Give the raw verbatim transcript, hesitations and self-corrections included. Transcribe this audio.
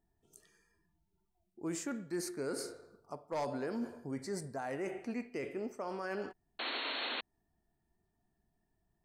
We should discuss a problem which is directly taken from an